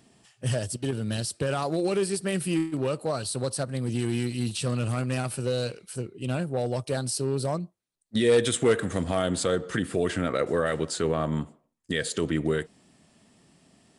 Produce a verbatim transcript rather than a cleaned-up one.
Yeah, it's a bit of a mess. But uh, what, what does this mean for you work-wise? So what's happening with you? Are you, are you chilling at home now for the, for the, you know, while lockdown still is on? Yeah, just working from home. So pretty fortunate that we're able to, um, yeah, still be working